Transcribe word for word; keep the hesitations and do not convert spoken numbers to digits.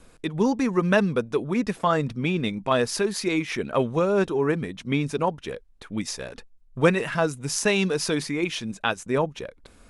It will be remembered that we defined meaning by association. A word or image means an object, we said, when it has the same associations as the object.